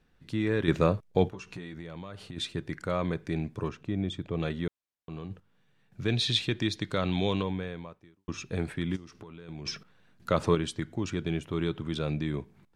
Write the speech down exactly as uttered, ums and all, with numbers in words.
Η έρηδα, όπως και η διαμάχη σχετικά με την προσκύνηση των Αγίων δεν συσχετίστηκαν μόνο με αιματηρούς εμφυλίους πολέμους, καθοριστικούς για την ιστορία του Βυζαντίου,